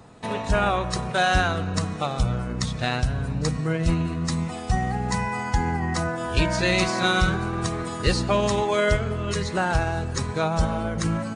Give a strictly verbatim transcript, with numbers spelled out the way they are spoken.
We talk about what harvest time would bring. He'd say, son, this whole world is like a garden.